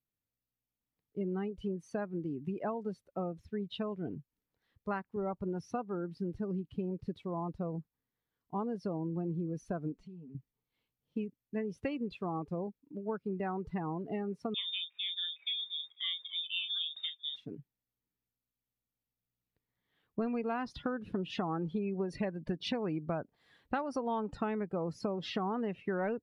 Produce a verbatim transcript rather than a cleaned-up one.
in nineteen seventy, the eldest of three children. Black grew up in the suburbs until he came to Toronto on his own when he was seventeen. He then he stayed in Toronto, working downtown, and some When we last heard from Sean, he was headed to Chile, but that was a long time ago. So, Sean, if you're out